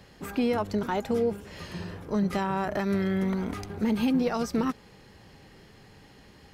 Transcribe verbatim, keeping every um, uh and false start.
Ich gehe auf den Reithof und da ähm, mein Handy ausmache.